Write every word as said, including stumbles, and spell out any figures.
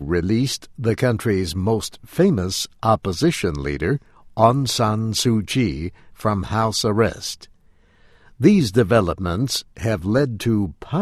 released the country's most famous opposition leader, Aung San Suu Kyi, from house arrest. These developments have led to